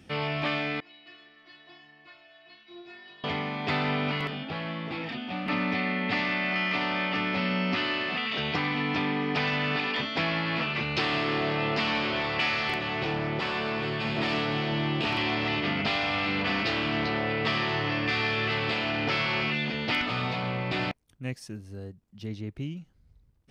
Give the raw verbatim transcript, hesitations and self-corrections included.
Next is uh, J J P.